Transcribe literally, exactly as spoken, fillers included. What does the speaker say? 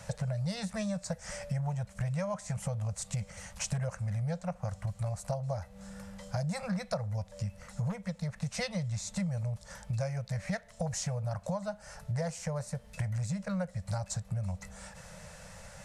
Она не изменится и будет в пределах семисот двадцати четырёх миллиметров ртутного столба. Один литр водки, выпитый в течение десяти минут, дает эффект общего наркоза, длящегося приблизительно пятнадцать минут.